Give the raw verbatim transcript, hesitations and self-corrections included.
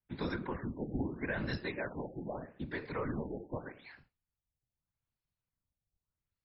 de por grandes de gas natural y petróleo de Corea.